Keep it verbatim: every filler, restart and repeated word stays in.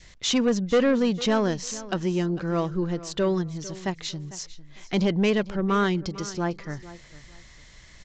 She was bitterly jealous of the young girl who had stolen his affections, and had made up her mind to dislike her.